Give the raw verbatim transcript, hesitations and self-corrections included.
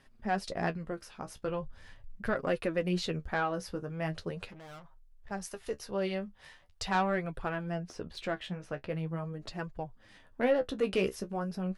past Addenbrooke's Hospital, girt like a Venetian palace with a mantling canal, past the Fitzwilliam, towering upon immense obstructions like any Roman temple, right up to the gates of one's own